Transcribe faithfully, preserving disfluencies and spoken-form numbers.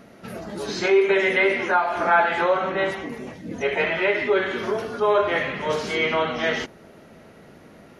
Se benedetta fra le donne e benedetto il frutto del tuo seno, Gesù.